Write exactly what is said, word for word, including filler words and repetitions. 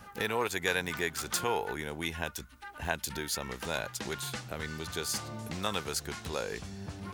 in order to get any gigs at all, you know, we had to had to do some of that, which, I mean, was just, none of us could play.